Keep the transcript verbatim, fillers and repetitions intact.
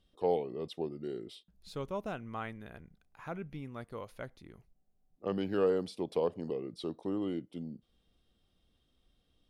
call it. That's what it is. So with all that in mind then, how did being let go affect you? I mean, here I am still talking about it. So clearly it didn't,